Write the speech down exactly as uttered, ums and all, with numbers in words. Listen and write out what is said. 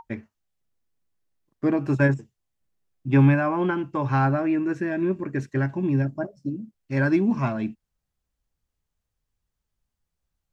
Eh, Pero tú sabes, yo me daba una antojada viendo ese anime porque es que la comida parecía, era dibujada y